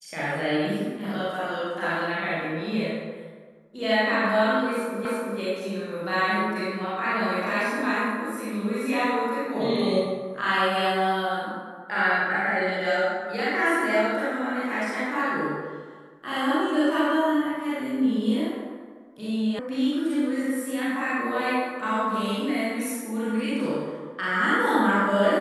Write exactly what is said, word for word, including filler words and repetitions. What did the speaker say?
De casa, aí ela falou que estava na academia, e acabando luz luz, porque aqui no meu bairro teve um apagão, metade do bairro ficou sem luz e a outra como. Hum. Aí ela a a academia dela e a casa dela estava na metade que apagou. Aí ela: "Amiga, eu estava lá na academia, e o pico de luz, assim, apagou, aí alguém, né, no escuro gritou: 'Ah não, agora